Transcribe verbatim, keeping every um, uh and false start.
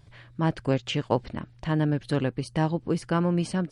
მათ გვერდში ყოფნა. თანამებრძოლების დაღუპვის გამო მის ამ